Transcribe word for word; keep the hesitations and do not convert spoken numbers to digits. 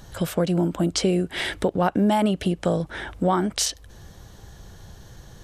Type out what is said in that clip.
forty-one point two. But what many people want